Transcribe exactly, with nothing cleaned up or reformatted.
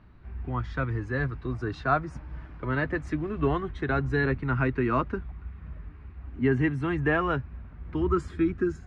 com a chave reserva, todas as chaves. A caminhonete é de segundo dono, tirado zero aqui na Rai Toyota. E as revisões dela todas feitas